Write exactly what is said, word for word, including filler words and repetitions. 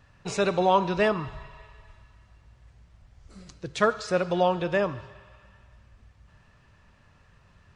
said it belonged to them. The Turks said it belonged to them.